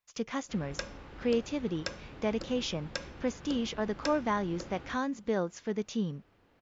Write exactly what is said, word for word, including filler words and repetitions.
to customers. Creativity, dedication, prestige are the core values that Cannes builds for the team.